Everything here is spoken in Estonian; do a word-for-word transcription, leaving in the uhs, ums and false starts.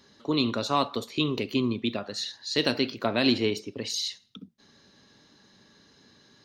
kuninga saatust hinge kinni pidades, seda tegi ka väliseesti press.